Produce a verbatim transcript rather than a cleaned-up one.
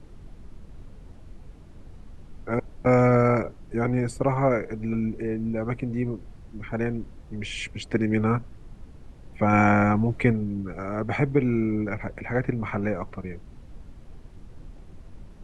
آه يعني الصراحة ال- الأماكن دي حاليا مش مشتري منها. فممكن آه بحب ال- الحاجات المحلية أكتر يعني.